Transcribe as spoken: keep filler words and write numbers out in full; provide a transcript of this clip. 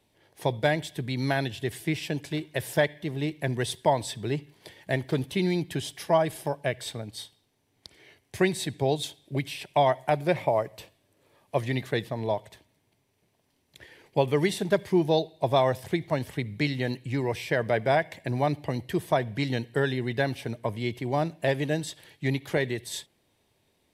for banks to be managed efficiently, effectively, and responsibly, and continuing to strive for excellence. Principles which are at the heart of UniCredit Unlocked. Well, the recent approval of our three point three billion euro share buyback and one point two five billion early redemption of the A T one evidence UniCredit's